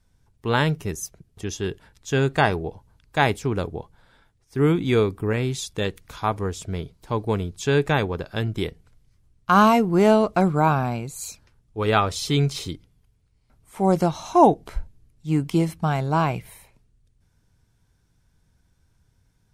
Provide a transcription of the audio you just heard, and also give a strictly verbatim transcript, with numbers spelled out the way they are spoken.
blankets 就是遮盖我，盖住了我。Through your grace that covers me 透过你遮盖我的恩典。I will arise 我要兴起。For the hope you give my life